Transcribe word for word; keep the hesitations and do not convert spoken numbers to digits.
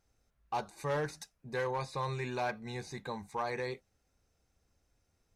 At first there was only live music on Friday.